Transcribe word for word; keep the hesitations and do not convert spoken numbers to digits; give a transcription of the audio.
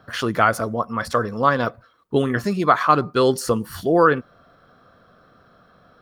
actually guys I want in my starting lineup. But when you're thinking about how to build some floor and